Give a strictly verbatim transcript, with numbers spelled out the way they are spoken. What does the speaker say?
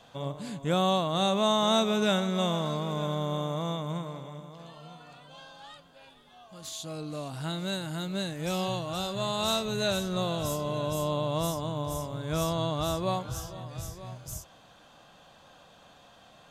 يا أبا عبد الله ما شاء الله همه همه يا أبا عبد الله يا أبا